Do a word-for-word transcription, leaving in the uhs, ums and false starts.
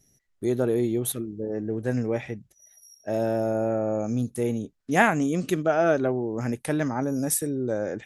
بيقدر إيه يوصل ل- لودان الواحد. آه مين تاني؟ يعني يمكن بقى لو هنتكلم على الناس